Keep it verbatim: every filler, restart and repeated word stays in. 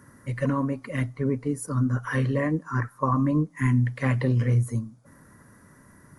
Economic activities on the island are farming and cattle raising.